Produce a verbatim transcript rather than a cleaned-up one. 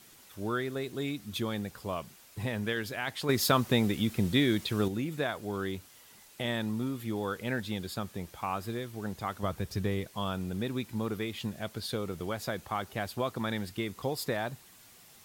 worry lately, join the club. And there's actually something that you can do to relieve that worry and move your energy into something positive. We're going to talk about that today on the midweek motivation episode of the Westside Podcast. Welcome. My name is Gabe Kolstad.